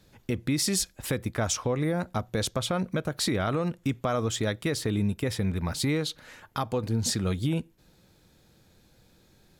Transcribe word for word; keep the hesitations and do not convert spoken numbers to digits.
Επίσης, θετικά σχόλια απέσπασαν μεταξύ άλλων οι παραδοσιακές ελληνικές ενδυμασίες από την συλλογή